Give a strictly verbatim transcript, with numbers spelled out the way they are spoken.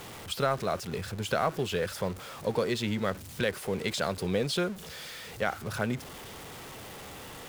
op straat laten liggen. Dus de APOL zegt van, ook al is er hier maar plek voor een x aantal mensen, ja, we gaan niet